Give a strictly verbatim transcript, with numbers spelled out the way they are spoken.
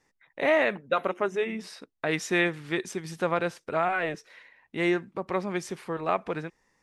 É, dá pra fazer isso. Aí você vê, você visita várias praias. E aí, a próxima vez que você for lá, por exemplo.